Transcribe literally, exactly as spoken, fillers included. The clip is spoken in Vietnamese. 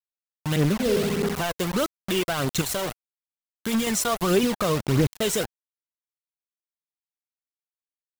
nền nút và từng bước đi vào chiều sâu. Tuy nhiên so với yêu cầu của việc xây dựng